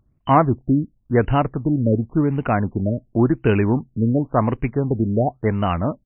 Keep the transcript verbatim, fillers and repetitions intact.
ആ വ്യക്തി യഥാർത്ഥത്തിൽ മരിച്ചുവെന്ന് കാണിക്കുന്ന ഒരു തെളിവും നിങ്ങൾ സമർപ്പിക്കേണ്ടതില്ല എന്നാണ്